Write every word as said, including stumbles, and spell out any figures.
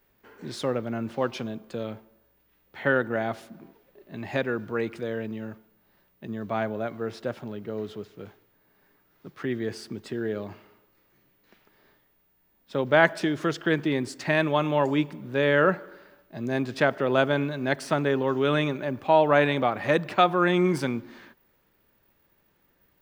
Just sort of an unfortunate uh, paragraph and header break there in your in your Bible. That verse definitely goes with the, the previous material. So back to First Corinthians ten, one more week there, and then to chapter eleven, and next Sunday, Lord willing, and, and Paul writing about head coverings and